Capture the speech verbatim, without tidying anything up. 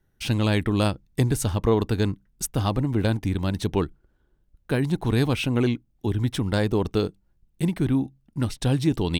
വർഷങ്ങളായിട്ടുള്ള എന്റെ സഹപ്രവർത്തകൻ സ്ഥാപനം വിടാൻ തീരുമാനിച്ചപ്പോൾ കഴിഞ്ഞ കുറെ വർഷങ്ങളിൽ ഒരുമിച്ചുണ്ടായതോർത്ത് എനിക്കൊരു നൊസ്റ്റാൾജിയ തോന്നി.